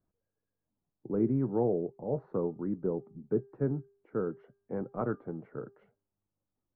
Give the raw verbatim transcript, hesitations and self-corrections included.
Lady Rolle also rebuilt Bitton Church and Udderton Church.